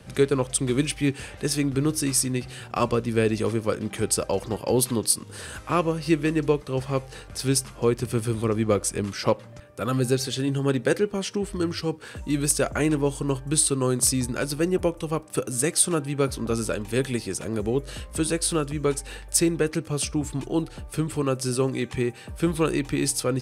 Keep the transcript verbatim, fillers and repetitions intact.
gehört ja noch zum Gewinnspiel, deswegen benutze ich sie nicht, aber die werde ich auf jeden Fall in Kürze auch noch ausnutzen. Aber hier, wenn ihr Bock drauf habt, Twist heute für fünfhundert V-Bucks im Shop. Dann haben wir selbstverständlich nochmal die Battle Pass Stufen im Shop. Ihr wisst ja, eine Woche noch bis zur neuen Season. Also wenn ihr Bock drauf habt, für sechshundert V-Bucks, und das ist ein wirkliches Angebot, für sechshundert V-Bucks, zehn Battle Pass Stufen und fünfhundert Saison E P. fünfhundert E P ist zwar nicht